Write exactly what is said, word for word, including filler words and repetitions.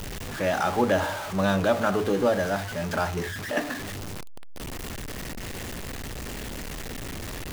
kayak aku udah menganggap Naruto itu adalah yang terakhir.